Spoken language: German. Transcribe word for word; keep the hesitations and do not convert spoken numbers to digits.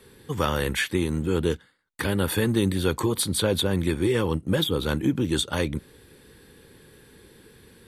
wahr entstehen würde. Keiner fände in dieser kurzen Zeit sein Gewehr und Messer, sein übriges Eigen.